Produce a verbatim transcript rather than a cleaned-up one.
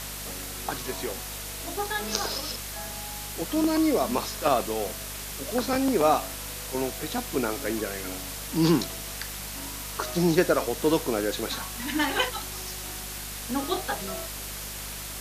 味ですよ。お子さんには大人にはマスタード、お子さんにはこのケチャップなんかいいんじゃないかな。うん。口に入れたらホットドッグの味がしました。残ったの。